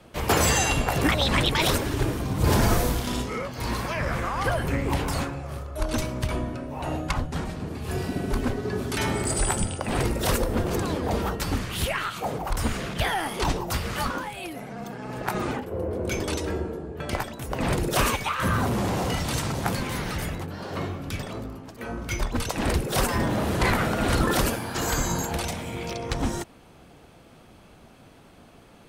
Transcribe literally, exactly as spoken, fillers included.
Money, money, money!